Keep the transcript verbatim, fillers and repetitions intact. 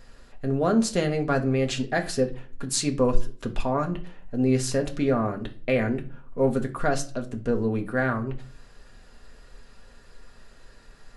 and one standing by the mansion exit could see both the pond and the ascent beyond, and, over the crest of the billowy ground,